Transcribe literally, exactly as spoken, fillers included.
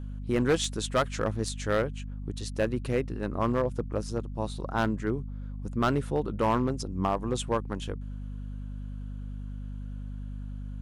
He enriched the structure of his church, which is dedicated in honor of the blessed Apostle Andrew, with manifold adornments and marvelous workmanship.